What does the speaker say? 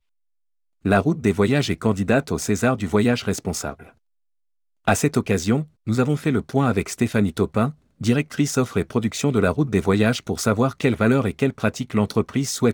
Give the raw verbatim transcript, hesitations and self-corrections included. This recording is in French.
La route des voyages est candidate au César du voyage responsable. À cette occasion, nous avons fait le point avec Stéphanie Taupin, directrice offre et production de la route des voyages pour savoir quelles valeurs et quelles pratiques l'entreprise souhaite